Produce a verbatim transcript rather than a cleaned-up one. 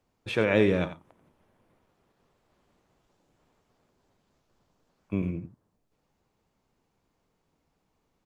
شرعية. امم.